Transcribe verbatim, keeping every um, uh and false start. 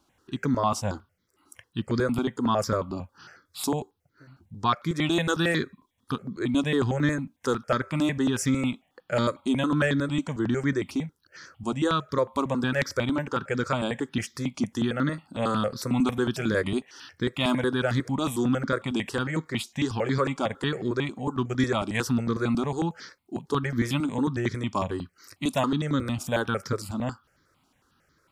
ਇੱਕ ਮਾਸ ਹੈ, ਇੱਕ ਉਹਦੇ ਅੰਦਰ ਇੱਕ ਮਾਸ ਹੈ ਆਪਦਾ। ਸੋ ਬਾਕੀ ਜਿਹੜੇ ਇਹਨਾਂ ਦੇ ਇਹਨਾਂ ਦੇ ਉਹ ਨੇ ਤਰ ਤਰਕ ਨੇ ਬਈ ਅਸੀਂ ਇਹਨਾਂ ਨੂੰ, ਮੈਂ ਇਹਨਾਂ ਦੀ ਇੱਕ ਵੀਡੀਓ ਵੀ ਦੇਖੀ, ਵਧੀਆ ਪ੍ਰੋਪਰ ਬੰਦਿਆਂ ਨੇ ਐਕਸਪੈਰੀਮੈਂਟ ਕਰਕੇ ਦਿਖਾਇਆ। ਇੱਕ ਕਿਸ਼ਤੀ ਕੀਤੀ ਇਹਨਾਂ ਨੇ, ਸਮੁੰਦਰ ਦੇ ਵਿੱਚ ਲੈ ਗਏ ਅਤੇ ਕੈਮਰੇ ਦੇ ਰਾਹੀਂ ਪੂਰਾ ਜ਼ੂਮ ਇਨ ਕਰਕੇ ਦੇਖਿਆ ਵੀ ਉਹ ਕਿਸ਼ਤੀ ਹੌਲੀ ਹੌਲੀ ਕਰਕੇ ਉਹਦੇ ਉਹ ਡੁੱਬਦੀ ਜਾ ਰਹੀ ਹੈ ਸਮੁੰਦਰ ਦੇ ਅੰਦਰ। ਉਹ ਤੁਹਾਡੀ ਵਿਜ਼ਨ ਉਹਨੂੰ ਦੇਖ ਨਹੀਂ ਪਾ ਰਹੀ। ਇਹ ਤਾਂ ਵੀ ਨਹੀਂ ਮੰਨੇ ਫਲੈਟ ਅਰਥਰਸ, ਹੈ ਨਾ।